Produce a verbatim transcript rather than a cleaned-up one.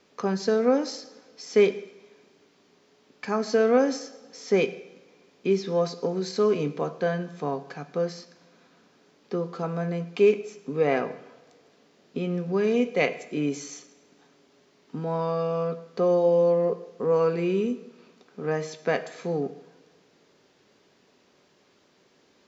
Councillors said councillors said it was also important for couples to communicate well, in a way that is mutually respectful.